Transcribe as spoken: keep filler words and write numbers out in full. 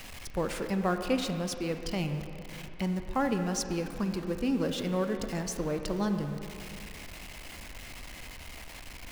Sport for embarkation must be obtained, and the party must be acquainted with English in order to ask the way to London.